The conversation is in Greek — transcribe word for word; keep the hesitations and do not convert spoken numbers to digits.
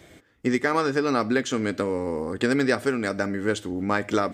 Ειδικά άμα δεν θέλω να μπλέξω με το... και δεν με ενδιαφέρουν οι ανταμοιβές του MyClub